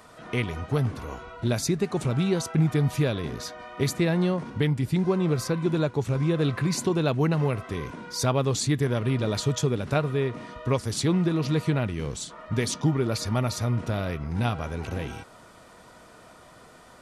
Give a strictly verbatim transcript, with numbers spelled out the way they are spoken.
El Encuentro. Las siete cofradías penitenciales. Este año, veinticinco aniversario de la Cofradía del Cristo de la Buena Muerte. Sábado siete de abril a las ocho de la tarde, procesión de los legionarios. Descubre la Semana Santa en Nava del Rey.